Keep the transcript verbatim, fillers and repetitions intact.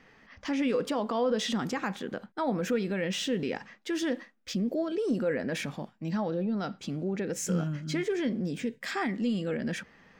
它是有较高的市场价值的。那我们说一个人势力啊，就是评估另一个人的时候，你看我就用了评估这个词了、嗯、其实就是你去看另一个人的时候，